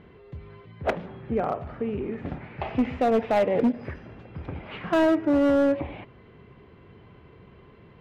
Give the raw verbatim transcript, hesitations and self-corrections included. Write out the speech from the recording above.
Y'all, please. He's so excited. Hi, boo.